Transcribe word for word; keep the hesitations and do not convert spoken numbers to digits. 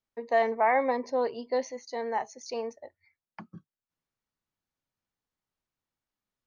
the environmental ecosystem that sustains it.